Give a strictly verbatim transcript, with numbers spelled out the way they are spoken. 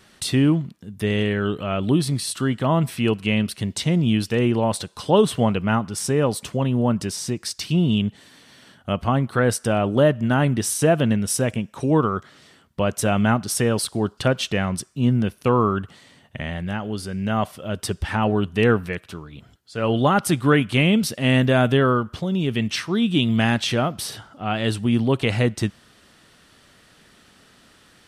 Two, their uh, losing streak on field games continues. They lost a close one to Mount DeSales, twenty-one to sixteen. Uh, Pinecrest uh, led nine to seven in the second quarter, but uh, Mount DeSales scored touchdowns in the third, and that was enough uh, to power their victory. So lots of great games, and uh, there are plenty of intriguing matchups uh, as we look ahead to